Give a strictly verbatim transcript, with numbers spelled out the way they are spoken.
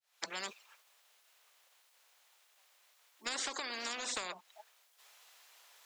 Va bene? Non so come, non lo so.